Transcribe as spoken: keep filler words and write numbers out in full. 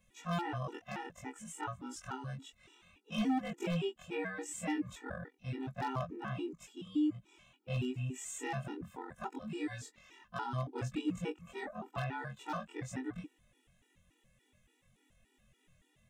child at Texas Southwest College in the daycare center in about nineteen eighty-seven for a couple of years, uh, was being taken care of by our child care center.